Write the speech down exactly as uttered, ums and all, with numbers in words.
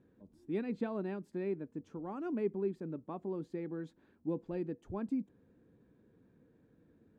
The N H L announced today that the Toronto Maple Leafs and the Buffalo Sabres will play the twenty